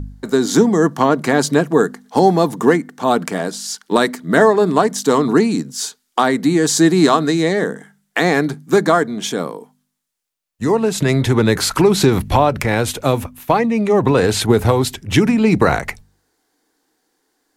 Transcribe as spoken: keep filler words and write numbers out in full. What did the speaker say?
The Zoomer Podcast Network, home of great podcasts like Marilyn Lightstone Reads, Idea City on the Air, and The Garden Show. You're listening to an exclusive podcast of Finding Your Bliss with host Judy Librach.